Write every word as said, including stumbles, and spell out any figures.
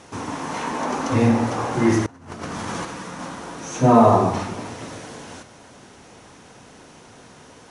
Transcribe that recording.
ね、いいですか。さあ